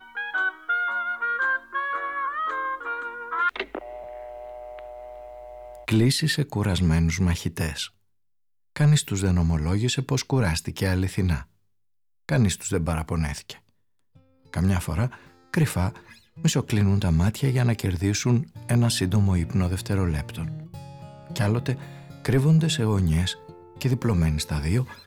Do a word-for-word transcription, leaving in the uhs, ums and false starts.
Κλείσει σε κουρασμένους μαχητές. Κανείς τους δεν ομολόγησε πως κουράστηκε αληθινά. Κανείς τους δεν παραπονέθηκε. Καμιά φορά, κρυφά, μισοκλίνουν τα μάτια για να κερδίσουν ένα σύντομο ύπνο δευτερολέπτων. Κι άλλοτε κρύβονται σε γωνιές και διπλωμένοι στα δύο